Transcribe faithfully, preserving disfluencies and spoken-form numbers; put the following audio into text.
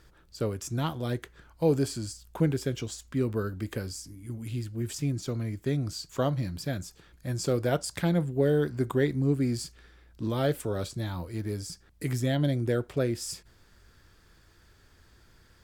So it's not like, oh, this is quintessential Spielberg because he's we've seen so many things from him since. And so that's kind of where the great movies lie for us now. It is examining their place